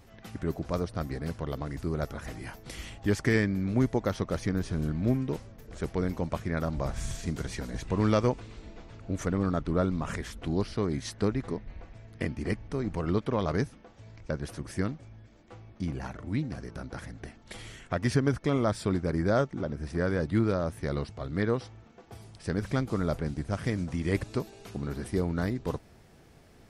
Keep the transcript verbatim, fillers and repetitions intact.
y preocupados también ¿eh? por la magnitud de la tragedia. Y es que en muy pocas ocasiones en el mundo se pueden compaginar ambas impresiones. Por un lado, un fenómeno natural majestuoso e histórico, en directo, y por el otro, a la vez, la destrucción y la ruina de tanta gente. Aquí se mezclan la solidaridad, la necesidad de ayuda hacia los palmeros, se mezclan con el aprendizaje en directo, como nos decía Unai, por